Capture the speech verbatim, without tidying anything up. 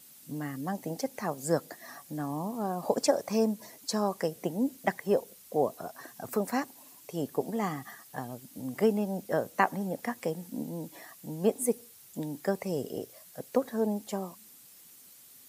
mà mang tính chất thảo dược, nó uh, hỗ trợ thêm cho cái tính đặc hiệu của uh, phương pháp, thì cũng là uh, gây nên uh, tạo nên những các cái miễn dịch cơ thể tốt hơn cho